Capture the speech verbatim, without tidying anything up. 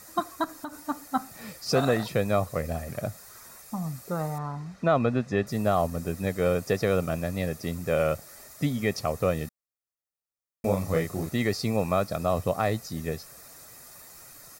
升了一圈要回来了。嗯，对啊。那我们就直接进到我们的那个家家的蛮难念的经的第一个桥段，也新闻回顾。第一个新闻我们要讲到说埃及的